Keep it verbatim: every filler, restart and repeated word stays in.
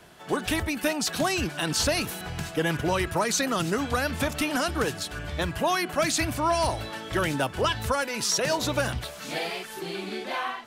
We're keeping things clean and safe. Get employee pricing on new Ram fifteen hundreds. Employee pricing for all during the Black Friday sales event.